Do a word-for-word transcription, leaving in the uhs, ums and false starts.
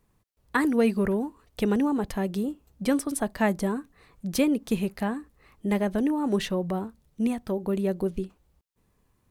Anne Waiguru, Kimani Wamatangi, Johnson Sakaja, Jane Kihika na Gathoni wa Muchomba nĩ atongoria ngũthi.